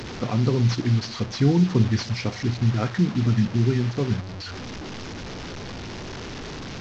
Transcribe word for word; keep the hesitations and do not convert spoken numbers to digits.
unter anderem zur Illustration von wissenschaftlichen Werken über den Orient verwendet.